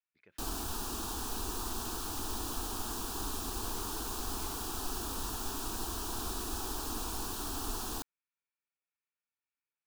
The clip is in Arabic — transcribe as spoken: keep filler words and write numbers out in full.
الكافيتيريا